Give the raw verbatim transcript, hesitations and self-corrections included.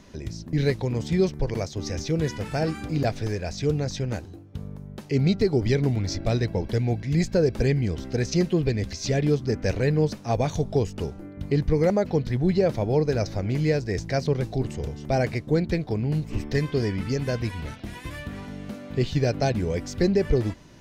y reconocidos por la Asociación Estatal y la Federación Nacional. Emite Gobierno Municipal de Cuauhtémoc lista de premios, trescientos beneficiarios de terrenos a bajo costo. El programa contribuye a favor de las familias de escasos recursos para que cuenten con un sustento de vivienda digna. Ejidatario expende productos